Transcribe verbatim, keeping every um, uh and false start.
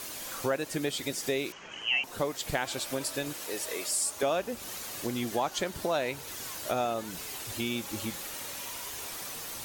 Credit to Michigan State. Coach Cassius Winston is a stud. When you watch him play, um, he he